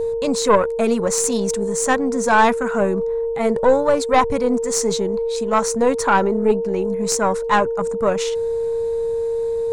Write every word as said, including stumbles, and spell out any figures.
In short, Ellie was seized with a sudden desire for home, and always rapid in decision, she lost no time in wriggling herself out of the bush.